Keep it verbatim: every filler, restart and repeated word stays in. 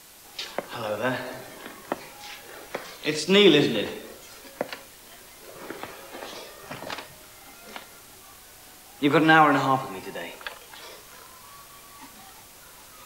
Hello there. It's Neil, isn't it? You've got an hour and a half with me today.